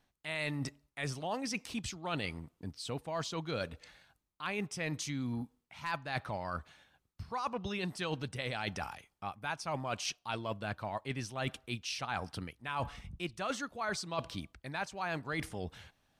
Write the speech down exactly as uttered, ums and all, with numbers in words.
And as long as it keeps running, and so far so good, I intend to have that car probably until the day I die. Uh, that's how much I love that car. It is like a child to me. Now, it does require some upkeep, and that's why I'm grateful